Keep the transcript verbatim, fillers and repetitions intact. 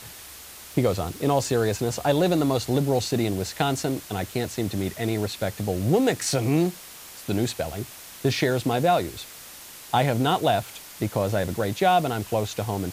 He goes on, in all seriousness, I live in the most liberal city in Wisconsin, and I can't seem to meet any respectable woomixon, it's the new spelling, that shares my values. I have not left because I have a great job and I'm close to home and